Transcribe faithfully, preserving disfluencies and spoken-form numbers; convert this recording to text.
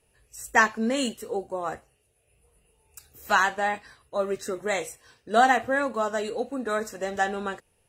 stagnate, oh God, Father, or retrogress. Lord, I pray, oh God, that you open doors for them that no man